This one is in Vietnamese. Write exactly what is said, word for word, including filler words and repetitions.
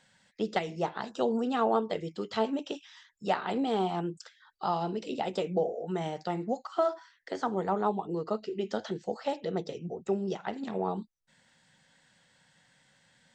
đi chạy giải chung với nhau hông? Tại vì tui thấy mấy cái giải mà, ờ, mấy cái giải chạy bộ mà toàn quốc á, cái xong rồi lâu lâu mọi người có, kiểu, đi tới thành phố khác để mà chạy bộ chung giải với nhau hông?